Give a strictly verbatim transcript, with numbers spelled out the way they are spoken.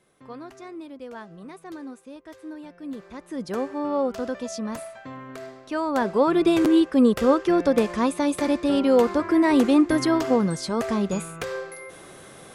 このチャンネルでは皆様の生活の役に立つ情報をお届けします。今日はゴールデンウィークに東京都で開催されているお得なイベント情報の紹介です。